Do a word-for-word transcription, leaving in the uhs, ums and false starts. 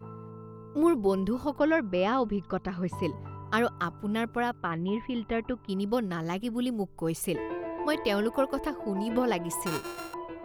মোৰ বন্ধুসকলৰ বেয়া অভিজ্ঞতা হৈছিল আৰু আপোনাৰ পৰা পানীৰ ফিল্টাৰটো কিনিব নালাগে বুলি মোক কৈছিল। মই তেওঁলোকৰ কথা শুনিব লাগিছিল।